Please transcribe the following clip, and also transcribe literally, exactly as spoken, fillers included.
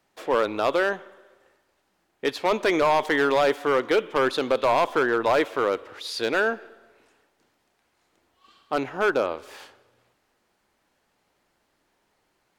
for another. It's one thing to offer your life for a good person, but to offer your life for a sinner? Unheard of.